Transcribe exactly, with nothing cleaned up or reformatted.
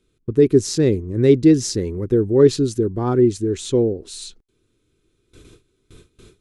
But they could sing, and they did sing with their voices, their bodies, their souls.